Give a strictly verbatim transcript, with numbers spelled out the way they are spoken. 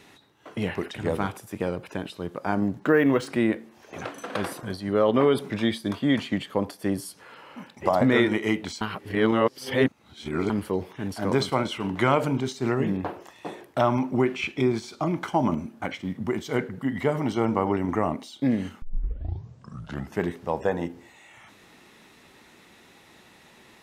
yeah, put together. Kind of vatted together potentially. But um, grain whiskey, you know, as, as you well know, is produced in huge, huge quantities. By made only eight distilleries. And this one is from Girvan Distillery, mm. um, which is uncommon, actually. It's, uh, Girvan is owned by William Grants. Mm. Glenfiddich Balvenie.